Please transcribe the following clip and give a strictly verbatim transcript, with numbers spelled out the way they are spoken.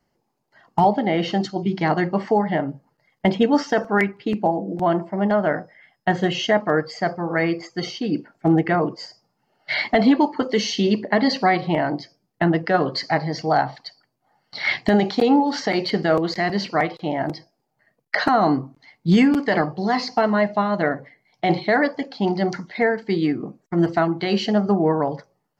All the nations will be gathered before him, and he will separate people one from another, as a shepherd separates the sheep from the goats. And he will put the sheep at his right hand, and the goats at his left. Then the king will say to those at his right hand, Come, you that are blessed by my Father, inherit the kingdom prepared for you from the foundation of the world.